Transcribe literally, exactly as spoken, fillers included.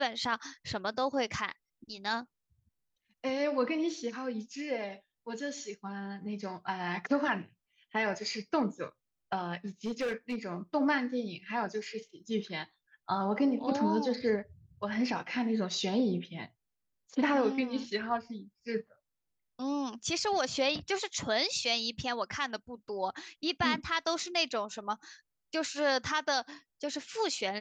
本上什么都会看。你呢？哎，我跟你喜好一致哎，我就喜欢那种呃科幻的，还有就是动作，呃，以及就是那种动漫电影，还有就是喜剧片。呃，我跟你不同的就哦，是我很少看那种悬疑片，其他的我跟你嗯。喜好是一致的。嗯，其实我悬疑就是纯悬疑片，我看的不多，一般嗯它都是那种什么，就是它的就是副旋